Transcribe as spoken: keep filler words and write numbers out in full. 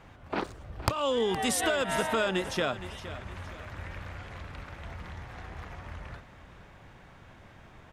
Bowl disturbs the furniture.